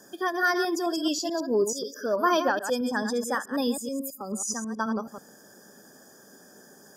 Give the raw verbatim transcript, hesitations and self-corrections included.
你看他练就了一身的武技，可外表坚强之下，内心曾相当的